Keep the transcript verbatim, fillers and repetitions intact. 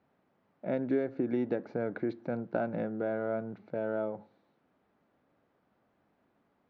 Andre Filipe Drexler, Kirsten Tan and Brian Farrell